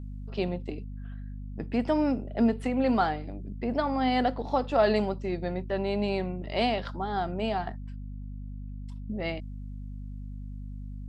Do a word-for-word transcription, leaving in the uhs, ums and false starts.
נאבקים איתי, ופתאום הם מציעים לי מים, ופתאום לקוחות שואלים אותי ומתעניינים, איך, מה, מי את? ו...